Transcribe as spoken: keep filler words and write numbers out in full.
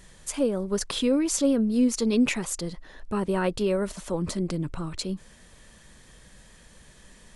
Hale was curiously amused and interested by the idea of the Thornton dinner party.